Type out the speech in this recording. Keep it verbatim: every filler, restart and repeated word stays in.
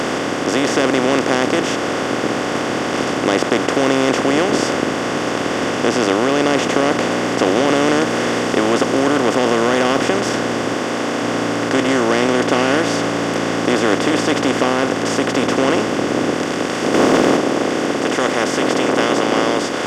Z seventy-one package. Nice big twenty inch wheels. This is a really nice truck. It's a one owner. It was ordered with all the right options. Goodyear Wrangler tires. These are a two sixty-five sixty twenty. The truck has sixteen thousand miles